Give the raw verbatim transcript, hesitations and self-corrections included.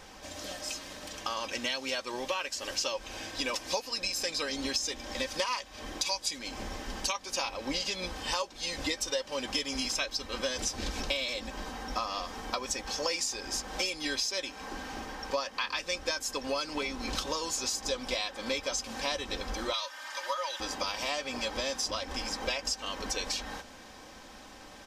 Yes. Um, and now we have the robotics center. So, you know, hopefully these things are in your city. And if not, talk to me. Talk to Ty. We can help you get to that point of getting these types of events and uh, I would say places in your city. But I, I think that's the one way we close the STEM gap and make us competitive throughout the world is by having events like these B E X competitions.